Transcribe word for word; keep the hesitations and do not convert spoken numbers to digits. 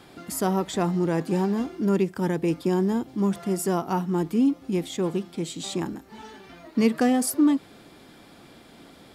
Սահակ Շահմուրադյանը, Նորիկ Ղարաբեկյանը, Մորթեզա Ահմադին և Շողիկ Քեշիշյանը: Ներկայացնում ենք